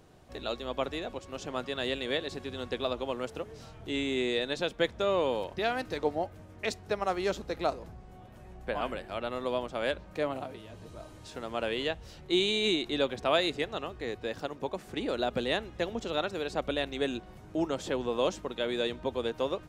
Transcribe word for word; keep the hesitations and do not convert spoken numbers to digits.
en la última partida, pues no se mantiene ahí el nivel. Ese tío tiene un teclado como el nuestro. Y en ese aspecto... Efectivamente, como este maravilloso teclado. Pero bueno, hombre, ahora no lo vamos a ver. Qué maravilla, teclado. Es una maravilla. Y, y lo que estaba diciendo, ¿no? Que te dejan un poco frío. La pelea, tengo muchas ganas de ver esa pelea en nivel uno pseudo dos, porque ha habido ahí un poco de todo.